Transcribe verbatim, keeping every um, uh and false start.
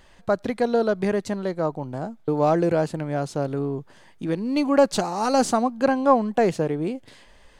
పత్రికల్లో లభ్య రచనలే కాకుండా వాళ్ళు రాసిన వ్యాసాలు ఇవన్నీ కూడా చాలా సమగ్రంగా ఉంటాయి సార్. ఇవి